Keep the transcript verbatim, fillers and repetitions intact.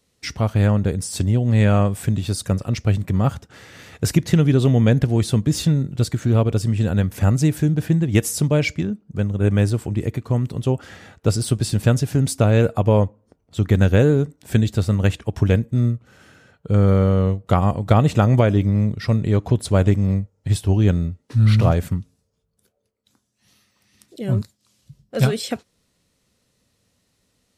Sprache her und der Inszenierung her finde ich es ganz ansprechend gemacht. Es gibt hin und wieder so Momente, wo ich so ein bisschen das Gefühl habe, dass ich mich in einem Fernsehfilm befinde. Jetzt zum Beispiel, wenn Remezov um die Ecke kommt und so. Das ist so ein bisschen Fernsehfilm-Style, aber so generell finde ich das einen recht opulenten, äh, gar, gar nicht langweiligen, schon eher kurzweiligen Historienstreifen. Ja, also ja. ich habe